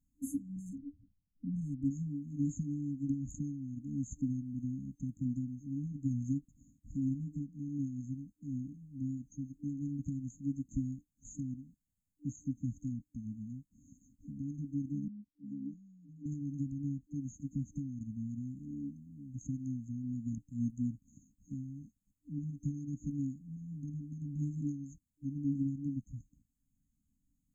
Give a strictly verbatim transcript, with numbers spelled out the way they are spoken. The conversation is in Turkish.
Benim mesela arkadaşlarım vardı. Eskiden beri takıldığımız onlar gelecek. Yeni takmam lazım. Ve çocuklardan bir tanesi dedi ki sen üstü köfte yaptı dedi. Ben de burada bir önce bana yaptığı üstü köfte vardı. Böyle dışarıdan zorla gelip yediğim. Onun tarifini bana bilgileriniz beni bilgilendirdi.